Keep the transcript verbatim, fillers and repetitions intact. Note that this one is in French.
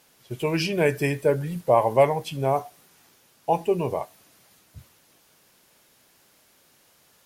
Cette origine a été établie par Valentina Antonova.